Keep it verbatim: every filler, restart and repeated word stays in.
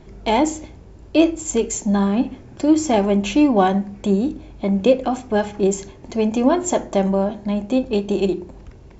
S eight six nine two seven three one T and date of birth is twenty one September nineteen eighty eight.